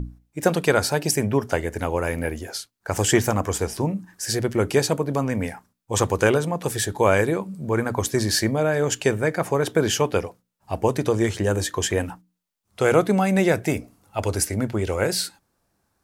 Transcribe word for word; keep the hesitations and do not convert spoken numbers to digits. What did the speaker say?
Ήταν το κερασάκι στην τούρτα για την αγορά ενέργειας, καθώς ήρθαν να προσθεθούν στις επιπλοκές από την πανδημία. Ως αποτέλεσμα, το φυσικό αέριο μπορεί να κοστίζει σήμερα έως και δέκα φορές περισσότερο από ό,τι το δύο χιλιάδες είκοσι ένα. Το ερώτημα είναι γιατί, από τη στιγμή που οι ροές